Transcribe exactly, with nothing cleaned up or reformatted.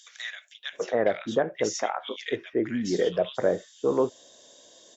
Era affidarsi al caso e seguire da presso lo